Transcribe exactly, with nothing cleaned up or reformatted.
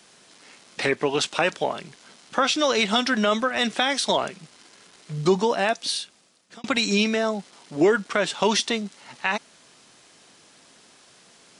Paperless pipeline, personal eight hundred number and fax line, Google Apps, company email, WordPress hosting,